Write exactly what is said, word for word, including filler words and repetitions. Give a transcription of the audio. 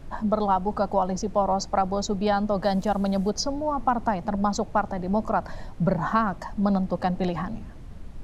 Berlabuh ke koalisi poros Prabowo Subianto, Ganjar menyebut semua partai termasuk Partai Demokrat berhak menentukan pilihannya.